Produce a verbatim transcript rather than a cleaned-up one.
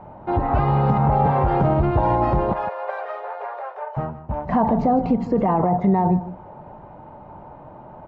ข้าพเจ้าทิพย์สุดารัตนาวิ